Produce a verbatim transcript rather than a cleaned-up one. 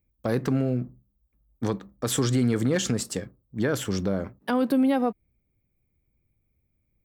Поэтому вот осуждение внешности я осуждаю. А вот у меня вопрос.